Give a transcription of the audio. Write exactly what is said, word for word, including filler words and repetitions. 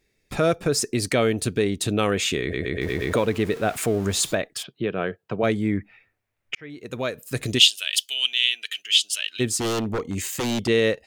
purpose is going to be to nourish you. You've got to give it that full respect. You know, the way you treat it, the way the conditions that it's born in, the conditions that it lives in, what you feed it,